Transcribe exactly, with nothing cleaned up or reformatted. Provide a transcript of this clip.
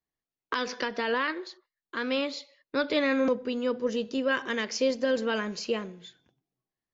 Els catalans, a més, no tenen una opinió positiva en excés dels valencians.